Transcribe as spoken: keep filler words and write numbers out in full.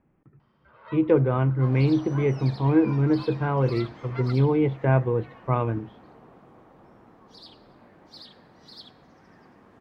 Itodan remained to be a component municipality of the newly established province.